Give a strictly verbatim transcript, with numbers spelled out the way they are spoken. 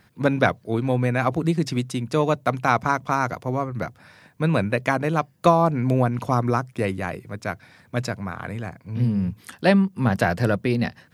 มันแบบโอ้ยโมเมนต์นะเอาพวกนี้คือชีวิตจริงโจ้ก็ตำตาภาคภาคอ่ะเพราะว่ามันแบบมันเหมือนการได้รับก้อนมวลความรักใหญ่ๆมาจากมาจากหมานี่แหละอืมและหมาจ๋าเทอราปีเนี่ย